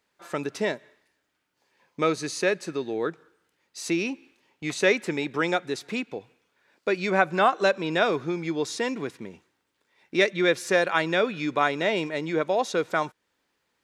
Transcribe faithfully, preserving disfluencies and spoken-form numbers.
from the tent. Moses said to the Lord, "See, you say to me, 'Bring up this people,' but you have not let me know whom you will send with me. Yet you have said, 'I know you by name,' and you have also found